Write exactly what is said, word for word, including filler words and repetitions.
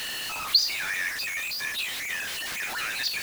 C I A activities that you can, you can run. It's